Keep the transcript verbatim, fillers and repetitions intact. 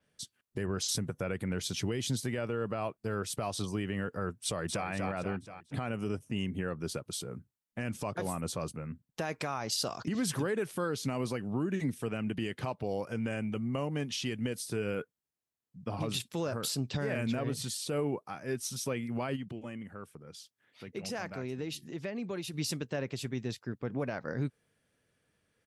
They were sympathetic in their situations together about their spouses leaving or, or sorry, sorry, dying sorry, rather. Sorry, sorry. Kind of the theme here of this episode. And fuck I've, Alana's husband. That guy sucks. He was great at first, and I was like rooting for them to be a couple. And then the moment she admits to the husband, just flips her, and turns. Yeah, and right? that was just so. Uh, it's just like, why are you blaming her for this? Like, exactly. They, sh- if anybody should be sympathetic, it should be this group. But whatever. Who?